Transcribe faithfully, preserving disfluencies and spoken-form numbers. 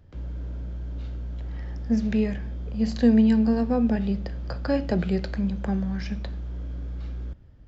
сбер если у меня голова болит какая таблетка не поможет